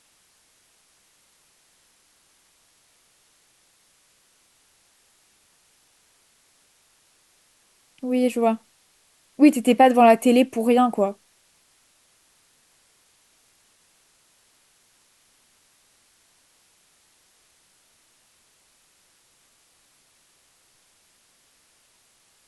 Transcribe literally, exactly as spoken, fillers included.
Oui, je vois. Oui, t'étais pas devant la télé pour rien, quoi.